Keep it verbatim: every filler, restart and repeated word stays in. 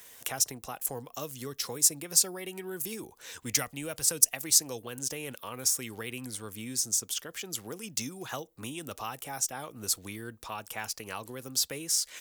casting platform of your choice and give us a rating and review. We drop new episodes every single Wednesday, and honestly, ratings, reviews, and subscriptions really do help me and the podcast out in this weird podcasting algorithm space.